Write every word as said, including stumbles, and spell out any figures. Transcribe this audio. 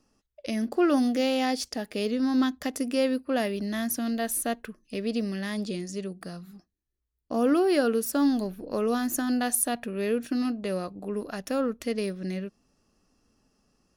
Enkulungo eya kitaka eri mu makkati g'ebikula binnansonda ssatu ebiri mu langi enzirugavu. Oluuyi olusongovu olwa nsonda ssatu lwe lutunudde waggulu ate olutereevu ne